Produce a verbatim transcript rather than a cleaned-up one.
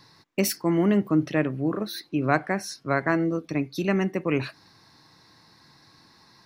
Es común encontrar burros y vacas vagando tranquilamente por las calles.